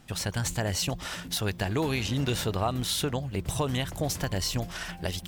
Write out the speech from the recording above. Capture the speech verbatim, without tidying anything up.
Cette installation serait à l'origine de ce drame selon les premières constatations. La victime